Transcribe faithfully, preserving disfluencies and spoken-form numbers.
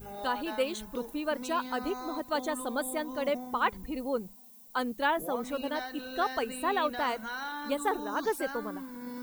काही देश पृथ्वीवरच्या अधिक महत्त्वाच्या समस्यांकडे पाठ फिरवून अंतराळ संशोधनात इतका पैसा लावतायत याचा रागच येतो मला.